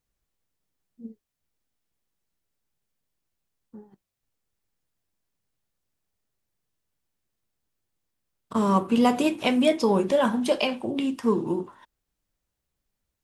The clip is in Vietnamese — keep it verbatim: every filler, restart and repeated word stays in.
Ừ. Ừ. Ờ, Pilates em biết rồi, tức là hôm trước em cũng đi thử.